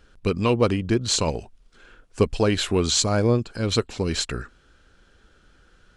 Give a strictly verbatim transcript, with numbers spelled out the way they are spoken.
but nobody did so. The place was silent as a cloister.